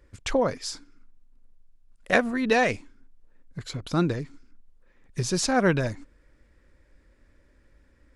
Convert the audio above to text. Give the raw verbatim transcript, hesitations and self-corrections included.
of toys. Every day, except Sunday, is a Saturday.